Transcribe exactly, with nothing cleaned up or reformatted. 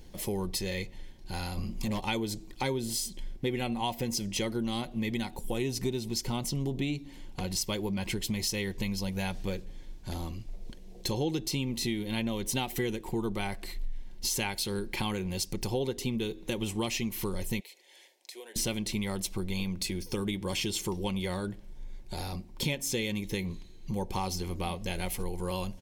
forward today. Um, you know, I was I was maybe not an offensive juggernaut, maybe not quite as good as Wisconsin will be, uh, despite what metrics may say or things like that. But um, to hold a team to, and I know it's not fair that quarterback sacks are counted in this, but to hold a team to that was rushing for, I think, two hundred seventeen yards per game to thirty rushes for one yard, um, can't say anything more positive about that effort overall. And